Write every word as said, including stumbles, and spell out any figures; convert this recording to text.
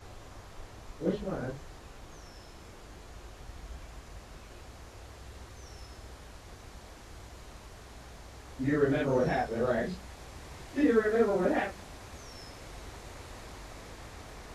Which one? You remember what happened, right? Do you remember what happened?